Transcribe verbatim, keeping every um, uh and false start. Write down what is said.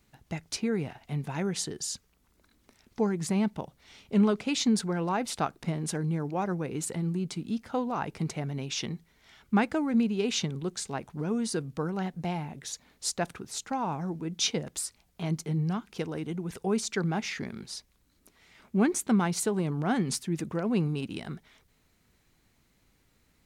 bacteria, and viruses. For example, in locations where livestock pens are near waterways and lead to E. coli contamination, mycoremediation looks like rows of burlap bags stuffed with straw or wood chips and inoculated with oyster mushrooms. Once the mycelium runs through the growing medium,